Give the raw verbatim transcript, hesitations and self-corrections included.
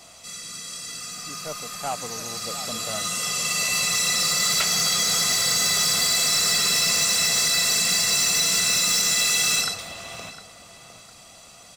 You just have to tap it a little bit sometimes.